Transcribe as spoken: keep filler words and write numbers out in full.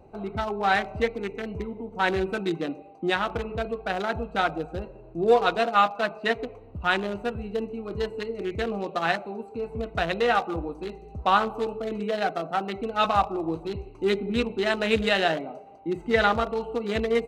लिखा हुआ है check return due to financial reason. यहाँ पर इनका जो पहला जो चार्जेस है वो अगर आपका चेक फाइनेंशियल रीजन की वजह से रिटर्न होता है तो उस केस में पहले आप लोगों से पाँच सौ रुपये लिया जाता था, लेकिन अब आप लोगों से एक भी रुपया नहीं लिया जाएगा। इसके अलावा दोस्तों एन ए